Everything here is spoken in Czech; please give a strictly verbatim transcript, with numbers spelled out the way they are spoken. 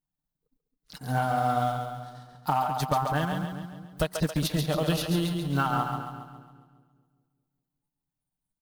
A džbánem tak se píše, že odešli na